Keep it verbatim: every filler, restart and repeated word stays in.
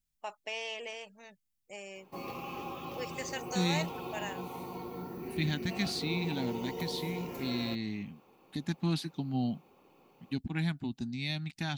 papeles, mm, eh, ¿pudiste hacer todo Sí, eso para... fíjate que sí, la verdad que sí. Eh, ¿qué te puedo decir? Como yo, por ejemplo, tenía en mi casa